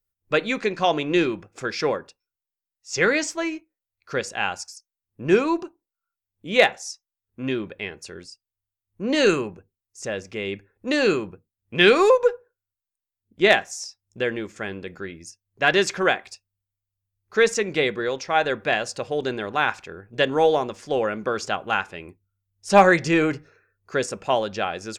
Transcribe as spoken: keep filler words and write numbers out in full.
But you can call me Noob for short. Seriously? Chris asks. Noob? Yes, Noob answers. Noob, says Gabe. Noob. Noob? Yes, their new friend agrees. That is correct. Chris and Gabriel try their best to hold in their laughter, then roll on the floor and burst out laughing. Sorry, dude, Chris apologizes